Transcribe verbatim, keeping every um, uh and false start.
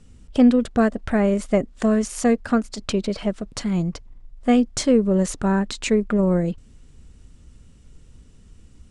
kindled by the praise that those so constituted have obtained, they too will aspire to true glory.